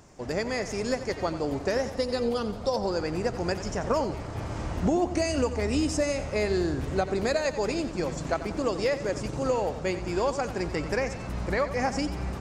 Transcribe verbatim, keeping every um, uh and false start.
Pues déjenme decirles que cuando ustedes tengan un antojo de venir a comer chicharrón, busquen lo que dice el, la primera de Corintios, capítulo diez, versículo veintidós al treinta y tres. Creo que es así.